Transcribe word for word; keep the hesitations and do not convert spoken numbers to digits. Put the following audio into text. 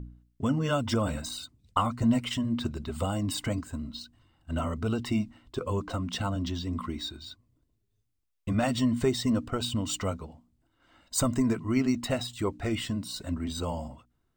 When we are joyous, our connection to the divine strengthens and our ability to overcome challenges increases. Imagine facing a personal struggle, something that really tests your patience and resolve.